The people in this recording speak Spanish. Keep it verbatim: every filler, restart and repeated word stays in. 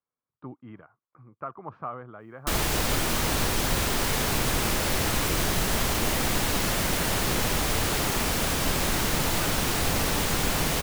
tu ira. Tal como sabes, la ira es algo...